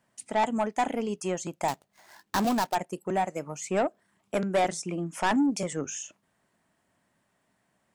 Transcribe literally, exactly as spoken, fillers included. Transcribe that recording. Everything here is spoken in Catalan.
mostrar molta religiositat, amb una particular devoció envers l'Infant Jesús.